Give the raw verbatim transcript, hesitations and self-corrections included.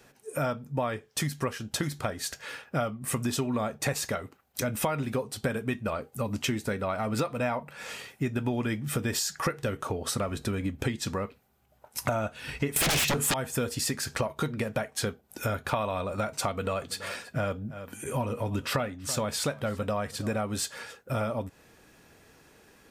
um, my toothbrush and toothpaste um, from this all-night Tesco. And finally got to bed at midnight on the Tuesday night. I was up and out in the morning for this crypto course that I was doing in Peterborough. Uh, it finished at five thirty, six o'clock. Couldn't get back to uh, Carlisle at that time of night um, on on the train. So I slept overnight, and then I was uh, on